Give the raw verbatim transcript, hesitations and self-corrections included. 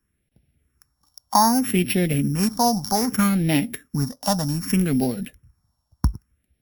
All featured a maple bolt-on neck with ebony fingerboard.